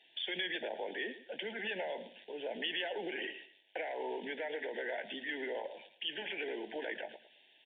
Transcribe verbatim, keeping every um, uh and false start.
ဆွေးနွေးဖြစ်တာပေါ့လေအထူးသဖြင့်တော့ဟိုဆိုမီဒီယာဥပဒေအဲ့ဒါကိုမြို့သားလွှတ်တော်ဘက်ကတည်ပြုပြီးတော့ပြည်သူ့စစ်တပ်ကိုပို့လိုက်တာပေါ့